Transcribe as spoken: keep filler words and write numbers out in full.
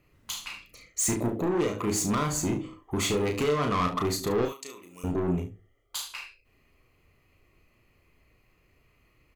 Sikukuu ya Krismasi husherekewa na Wakristo wote ulimwenguni.